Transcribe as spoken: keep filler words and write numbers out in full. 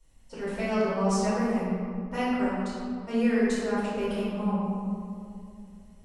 that her failed and lost everything, bankrupt, a year or two after they came home.